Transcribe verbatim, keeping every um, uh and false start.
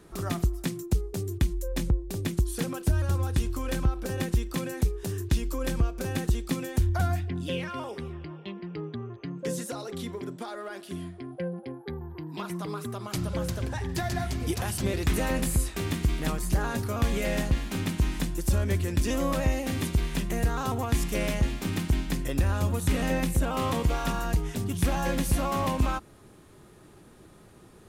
Craft. Se matana ma jikune ma pere jikune, jikune ma pere jikune. Hey, yo. This is all I keep over the power ranking. Master, master, master, master. Hey, you asked me to dance, now it's like oh yeah. You told me you can do it, and I was scared, and I was scared so bad. You drive me so mad.